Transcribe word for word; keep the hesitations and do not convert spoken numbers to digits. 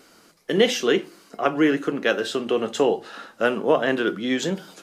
Initially I really couldn't get this undone at all, and what I ended up using